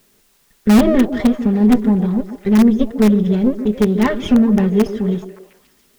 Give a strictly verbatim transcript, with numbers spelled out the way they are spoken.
Même après son indépendance, la musique bolivienne était largement basée sur les